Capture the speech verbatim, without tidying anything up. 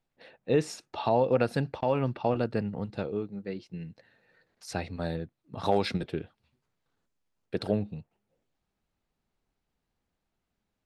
Ist Paul oder sind Paul und Paula denn unter irgendwelchen, sag ich mal, Rauschmittel betrunken?